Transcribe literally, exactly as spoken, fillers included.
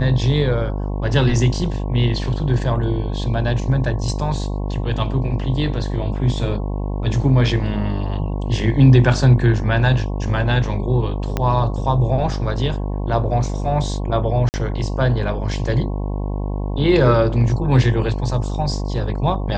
manager, euh, on va dire, les équipes, mais surtout de faire le, ce management à distance qui peut être un peu compliqué parce que en plus, euh, bah, du coup, moi, j'ai mon, j'ai une des personnes que je manage. Je manage en gros euh, trois, trois branches, on va dire. La branche France, la branche Espagne et la branche Italie. Et euh, donc, du coup, moi, j'ai le responsable France qui est avec moi, mais